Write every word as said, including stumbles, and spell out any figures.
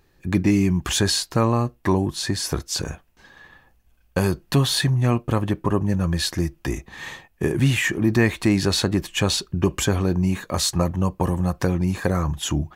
kdy jim přestala tlouci srdce. To si měl pravděpodobně na mysli ty. Víš, lidé chtějí zasadit čas do přehledných a snadno porovnatelných rámců,